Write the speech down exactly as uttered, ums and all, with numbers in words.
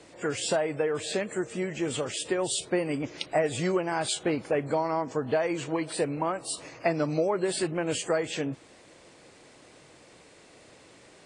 say their centrifuges are still spinning as you and I speak. They've gone on for days, weeks, and months. And the more this administration